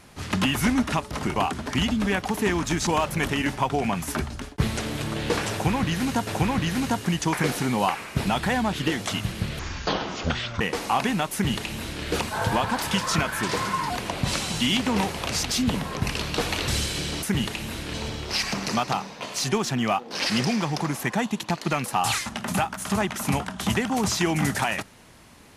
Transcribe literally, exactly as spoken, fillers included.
リズムタップはフィーリングや個性を重視を集めているパフォーマンス。このリズムタップこのリズムタップに挑戦するのは中山秀幸、で阿部夏実、若槻千夏、リードのしちにん。また指導者には日本が誇る世界的タップダンサーザ・ストライプスの秀帽子を迎え、